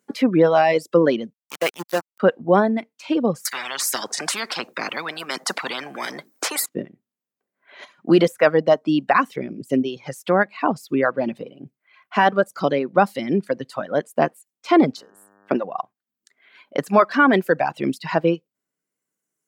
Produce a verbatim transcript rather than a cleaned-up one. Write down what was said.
to realize belatedly that you just put one tablespoon of salt into your cake batter when you meant to put in one teaspoon. We discovered that the bathrooms in the historic house we are renovating had what's called a rough-in for the toilets that's ten inches from the wall. It's more common for bathrooms to have a